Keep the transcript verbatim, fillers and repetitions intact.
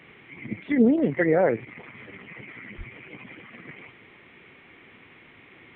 Que mini, tá ligado?